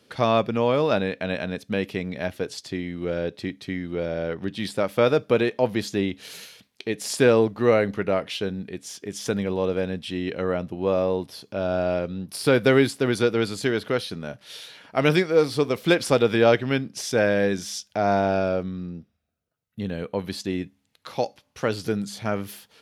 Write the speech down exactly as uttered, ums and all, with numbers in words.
carbon oil, and it, and, it, and it's making efforts to uh, to to uh, reduce that further. But it obviously it's still growing production. It's it's sending a lot of energy around the world. Um, so there is there is a there is a serious question there. I mean, I think the sort of the flip side of the argument says, um, you know, obviously COP presidents have